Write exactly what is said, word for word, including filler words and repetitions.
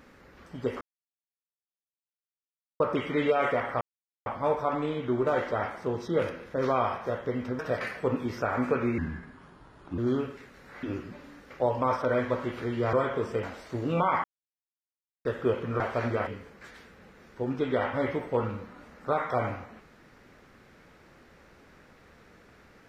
จะปฏิกิริยาจากข่าวเฮาคำนี้ดูได้จากโซเชียลไม่ว่าจะเป็นทั้งแขกคนอีสานก็ดีหรือออกมาแสดงปฏิกิริยาร้อยเปอร์เซ็นต์สูงมากจะเกิดเป็นรักกันใหญ่ผมจะอยากให้ทุกคนรักกัน